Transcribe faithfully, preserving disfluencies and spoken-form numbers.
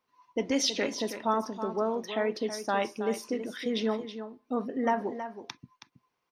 The district is part of the World Heritage Site listed Région of Lavaux.